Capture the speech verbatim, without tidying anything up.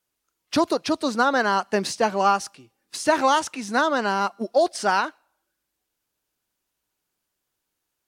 Čo to, čo to znamená ten vzťah lásky? Vzťah lásky znamená u otca